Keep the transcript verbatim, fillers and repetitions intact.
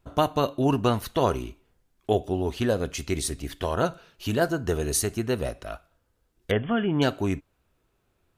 Папа Урбан втори около хиляда четиридесет и втора до хиляда деветдесет и девета. Едва ли някой